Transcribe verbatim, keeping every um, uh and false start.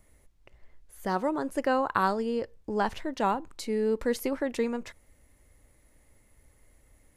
Several months ago, Allie left her job to pursue her dream of